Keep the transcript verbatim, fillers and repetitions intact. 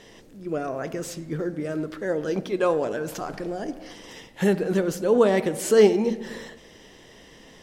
Well, I guess you heard me on the prayer link. You know what I was talking like. And there was no way I could sing.